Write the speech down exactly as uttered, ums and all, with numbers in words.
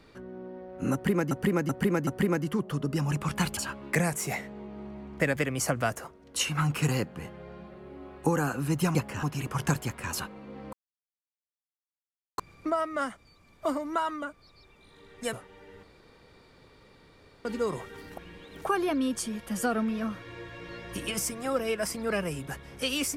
Ma prima di, prima di, prima di, prima di tutto dobbiamo riportarti a casa. Grazie per avermi salvato. Ci mancherebbe. Ora vediamo a caso di riportarti a casa. Mamma! Oh, mamma! Andiamo. Di loro. Quali amici, tesoro mio? Il signore e la signora Rabe. E il